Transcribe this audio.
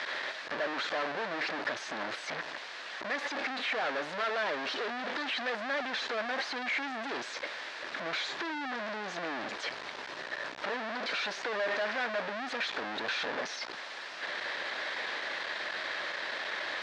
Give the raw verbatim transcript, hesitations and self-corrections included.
потому что огонь их не коснулся. Настя кричала, звала их, и они точно знали, что она все еще здесь. Но что они могли изменить? Прыгнуть с шестого этажа она бы ни за что не решилась.